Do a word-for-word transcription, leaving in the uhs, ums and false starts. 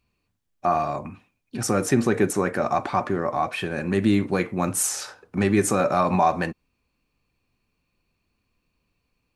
Um, so it seems like it's like a, a popular option, and maybe like once maybe it's a, a mob